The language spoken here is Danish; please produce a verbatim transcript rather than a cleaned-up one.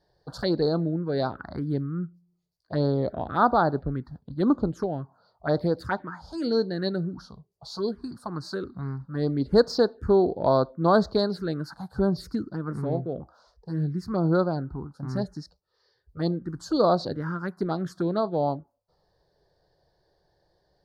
og tre dage om ugen, hvor jeg er hjemme øh, og arbejder på mit hjemmekontor, og jeg kan trække mig helt ned i den anden ende af huset, og sidde helt for mig selv, mm. med mit headset på, og noise cancelling, og så kan jeg køre en skid af, hvad der mm. foregår. Det er ligesom at høre verden på. Fantastisk. Mm. Men det betyder også, at jeg har rigtig mange stunder, hvor